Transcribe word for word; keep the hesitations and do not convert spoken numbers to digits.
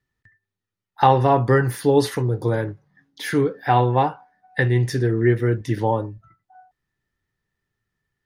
Alva Burn flows from the glen, through Alva and into the River Devon.